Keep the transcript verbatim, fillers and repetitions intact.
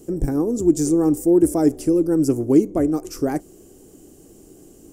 ten pounds, which is around four to five kilograms of weight by not tracking